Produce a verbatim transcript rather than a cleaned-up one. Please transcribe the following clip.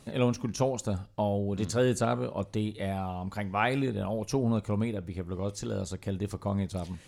eller undskyld, torsdag, og det er tredje etape, og det er omkring Vejle, den er over to hundrede kilometer, vi kan vel godt tillade os at kalde det for kongeetappen.